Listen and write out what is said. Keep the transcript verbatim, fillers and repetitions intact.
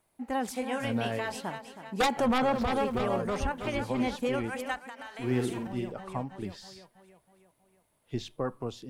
Entra el Señor en mi casa. Ya ha tomado posición. Los ángeles en el cielo no están tan alegres. Will indeed accomplish His purpose in